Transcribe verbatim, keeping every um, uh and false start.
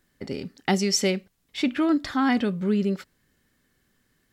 As you say, she'd grown tired of breathing.